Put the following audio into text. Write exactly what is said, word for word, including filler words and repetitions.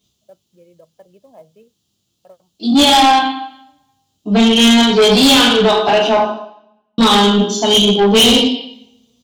tetap jadi dokter gitu nggak sih? Perempuan. Iya, benar. Jadi yang dokter shop mau selingkuhin